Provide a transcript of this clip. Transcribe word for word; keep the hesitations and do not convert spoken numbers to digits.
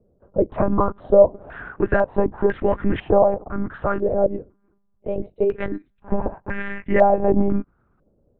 like ten months. So with that said, Chris, welcome to the show. I'm excited to have you. Thanks, Stephen. Uh, yeah, I mean,